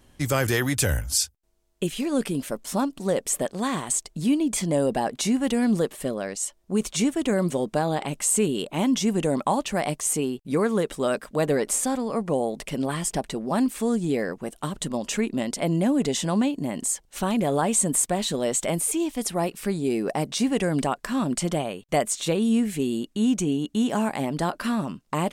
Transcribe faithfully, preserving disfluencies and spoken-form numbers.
fifty-five day returns. If you're looking for plump lips that last, you need to know about Juvederm lip fillers. With Juvederm Volbella X C and Juvederm Ultra X C, your lip look, whether it's subtle or bold, can last up to one full year with optimal treatment and no additional maintenance. Find a licensed specialist and see if it's right for you at Juvederm dot com today. That's J U V E D E R M dot com. At